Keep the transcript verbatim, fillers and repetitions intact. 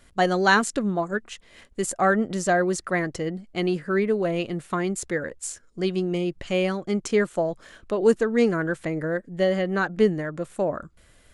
By the last of March, this ardent desire was granted, and he hurried away in fine spirits, leaving May pale and tearful, but with a ring on her finger that had not been there before.